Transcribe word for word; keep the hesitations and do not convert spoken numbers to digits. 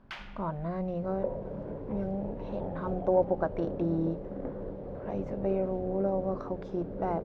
ก่อนหน้านี้ก็ยังเห็นทำตัวปกติดีใครจะไปรู้เราว่าเขาคิดแบบ